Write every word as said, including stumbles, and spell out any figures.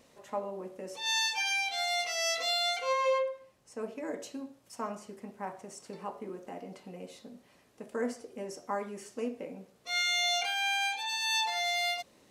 trouble with this. So here are two songs you can practice to help you with that intonation. The first is Are You Sleeping?